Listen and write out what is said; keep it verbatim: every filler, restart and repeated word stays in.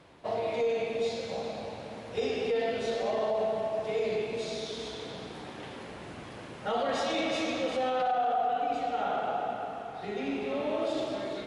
Games, eight games of games. Number six, ito sa traditional, Religious